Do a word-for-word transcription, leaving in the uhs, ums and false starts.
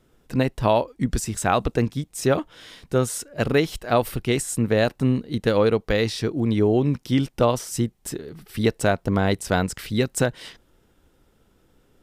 Internet haben über sich selber, dann gibt es ja das Recht auf Vergessenwerden in der Europäischen Union. Gilt das seit vierzehnten Mai zweitausendvierzehn.